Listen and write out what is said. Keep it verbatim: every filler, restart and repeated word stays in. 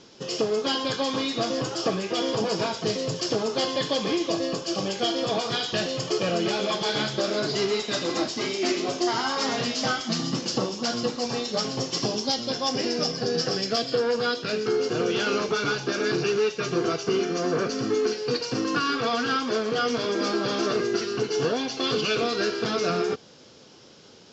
Tú jugaste conmigo, conmigo tú jugaste, tú jugaste conmigo, conmigo tú jugaste, pero ya lo pagaste, recibiste tu castigo. Ay, tú jugaste conmigo, tú jugaste conmigo, conmigo tú jugaste, pero ya lo pagaste, recibiste tu castigo. Amor, amor, amor, amor, un consuelo de espada.